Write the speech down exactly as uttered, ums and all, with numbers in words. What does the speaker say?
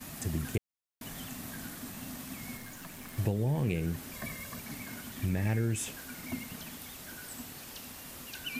to begin. Belonging matters